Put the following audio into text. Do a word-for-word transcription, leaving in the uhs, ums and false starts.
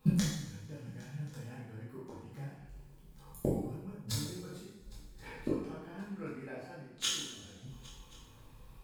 लगाएर तयार गरेको परिकार ओभरमा जितेपछि थकान र निराशाले